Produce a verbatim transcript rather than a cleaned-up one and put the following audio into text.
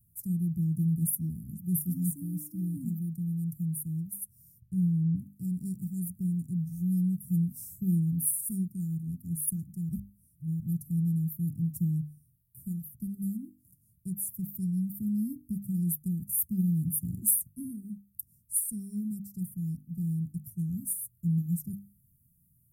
started building this year. This was awesome. My first year ever doing intensives. Um, and it has been a dream come true. I'm so glad, like, I sat down, you know, my time and effort into crafting them. It's fulfilling for me because they're experiences. Mm-hmm. So much different than a class, a master